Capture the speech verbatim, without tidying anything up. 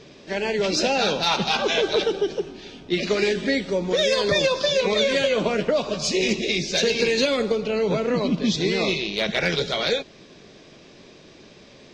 Canario asado. Y con el pico mordían los, mordían los barrotes. Sí, se estrellaban contra los barrotes. Sí, señor. Y a Canario estaba él.